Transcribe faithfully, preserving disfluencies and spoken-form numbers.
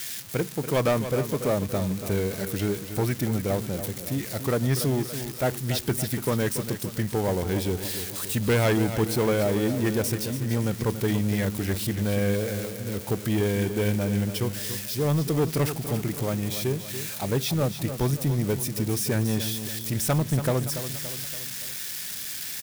Predpokladám, predpokladám tam tie akože pozitívne zdravotné efekty, akorát nie sú tak vyšpecifikované, jak sa to tu pimpovalo, hej, že ti behajú po tele a jedia sa ti milné proteíny, akože chybné kopie dé en á, neviem čo. Že ono to bude trošku komplikovanejšie a väčšina tých pozitívnych vecí ty dosiahneš tým samotným kalorickým